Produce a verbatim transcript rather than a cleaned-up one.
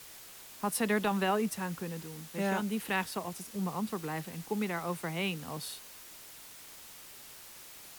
Had zij er dan wel iets aan kunnen doen? Weet ja. je? En die vraag zal altijd onbeantwoord blijven. En kom je daar overheen als